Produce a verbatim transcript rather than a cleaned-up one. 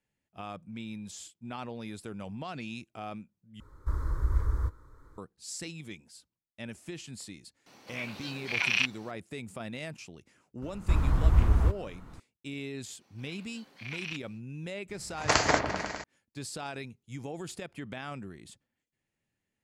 uh, means not only is there no money, um, for savings and efficiencies and being able to do the right thing financially. One thing you'd love to avoid is maybe, maybe a mega-sized company deciding you've overstepped your boundaries.